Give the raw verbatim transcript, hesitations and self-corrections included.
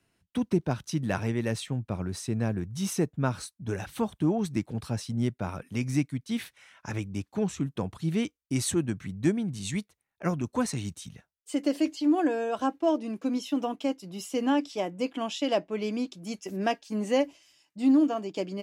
Tout est parti de la révélation par le Sénat le dix-sept mars de la forte hausse des contrats signés par l'exécutif avec des consultants privés, et ce depuis deux mille dix-huit. Alors de quoi s'agit-il ? C'est effectivement le rapport d'une commission d'enquête du Sénat qui a déclenché la polémique dite McKinsey, du nom d'un des cabinets